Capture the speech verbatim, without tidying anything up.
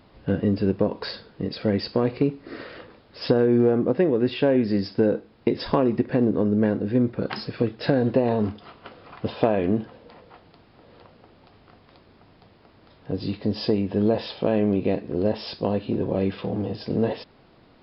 uh, into the box. It's very spiky. So um, I think what this shows is that it's highly dependent on the amount of inputs. If I turn down the phone, as you can see, the less foam we get, the less spiky the waveform is, the less